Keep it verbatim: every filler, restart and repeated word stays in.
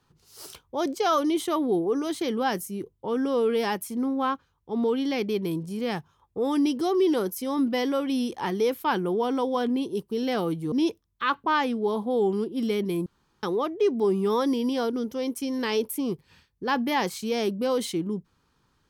Ó jẹ́ oníṣòwò, olóṣèlú àti olóore àtinúwá ọmọ orílẹ̀-èdè Nàìjíríà. Òun ni gómìnà tí ó ń bẹ lórí àlééfà lọ́wọ́lọ́wọ́ ní ìpínlẹ̀ Ọ̀yọ́, ní apá ìwọ̀-oòrùn ilẹ̀ Nàìjíríà. Wọ́n dìbò yàn án ní ọdún twenty nineteen lábẹ́ àsíá ẹgbẹ́ òṣèlú